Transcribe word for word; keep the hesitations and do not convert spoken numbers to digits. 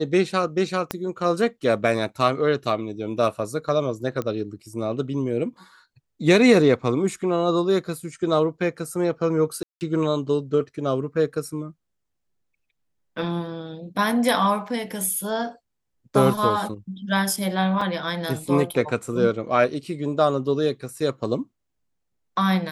E beş altı gün kalacak ya, ben yani tahmin, öyle tahmin ediyorum, daha fazla kalamaz. Ne kadar yıllık izin aldı bilmiyorum. Yarı yarı yapalım. Üç gün Anadolu yakası, üç gün Avrupa yakası mı yapalım, yoksa iki gün Anadolu, dört gün Avrupa yakası mı? Hmm, bence Avrupa yakası Dört daha olsun. kültürel şeyler var ya, aynen dört Kesinlikle olsun. katılıyorum. Ay, iki günde Anadolu yakası yapalım. Aynen.